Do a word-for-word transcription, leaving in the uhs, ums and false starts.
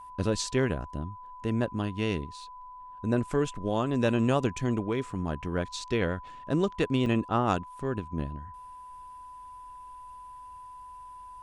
As I stared at them, they met my gaze. And then first one and then another turned away from my direct stare and looked at me in an odd, furtive manner.